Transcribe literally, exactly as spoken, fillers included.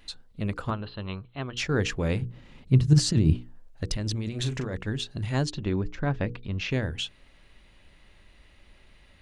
in a condescending, amateurish way, into the city, attends meetings of directors, and has to do with traffic in shares.